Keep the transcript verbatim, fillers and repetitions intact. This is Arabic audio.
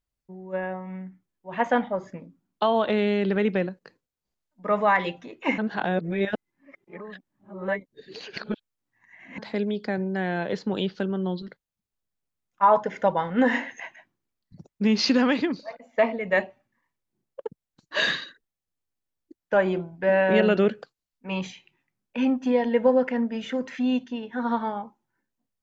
و... وحسن حسني. اه إيه اللي بالي بالك. برافو عليكي. كان ح- الله. أحمد حلمي كان آه، اسمه ايه في فيلم الناظر؟ عاطف طبعا. ماشي تمام. السهل ده. طيب يلا آم، دورك. ماشي. انتي يا اللي بابا كان بيشوط فيكي. ها ها ها.